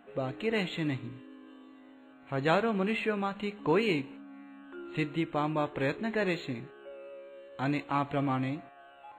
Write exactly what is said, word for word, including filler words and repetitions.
બાકી રહેશે નહીં. હજારો મનુષ્યોમાંથી કોઈ એક સિદ્ધિ પામવા પ્રયત્ન કરે છે અને આ પ્રમાણે